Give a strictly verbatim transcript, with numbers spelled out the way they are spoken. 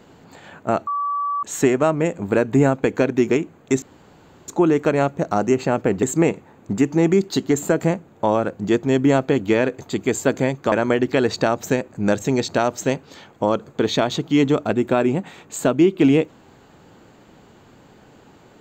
आ, सेवा में वृद्धि यहाँ पे कर दी गई। इसको लेकर यहाँ पे आदेश यहाँ पे जिसमें जितने भी चिकित्सक हैं और जितने भी यहाँ पे गैर चिकित्सक हैं, पैरामेडिकल स्टाफ्स हैं, नर्सिंग स्टाफ्स हैं और प्रशासकीय जो अधिकारी हैं, सभी के लिए